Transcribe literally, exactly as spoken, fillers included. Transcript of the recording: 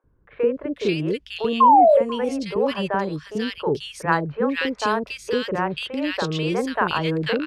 क्षेत्र के लिए उन्नीस जनवरी दो हज़ार इक्कीस को राज्यों के साथ एक राष्ट्रीय सम्मेलन का आयोजन